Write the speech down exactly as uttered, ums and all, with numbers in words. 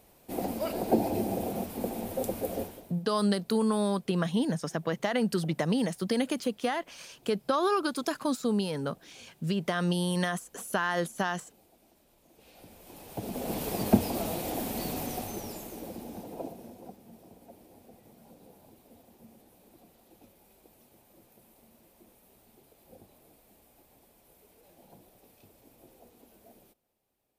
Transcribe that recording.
donde tú no te imaginas. O sea, puede estar en tus vitaminas. Tú tienes que chequear que todo lo que tú estás consumiendo, vitaminas, salsas,